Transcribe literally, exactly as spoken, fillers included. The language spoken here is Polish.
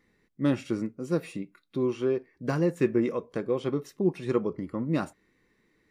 Mężczyzn ze wsi, którzy dalecy byli od tego, żeby współczuć robotnikom w miastach.